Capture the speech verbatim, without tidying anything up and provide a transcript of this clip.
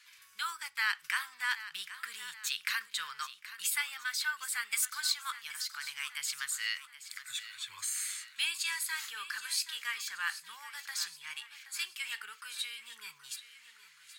同型ガンダビッグリーチ館長の伊佐山翔吾さんです。今週もよろしくお願いいたします。よろしくお願いします。明治屋産業株式会社は直方市にあり、せんきゅうひゃくろくじゅうにねんに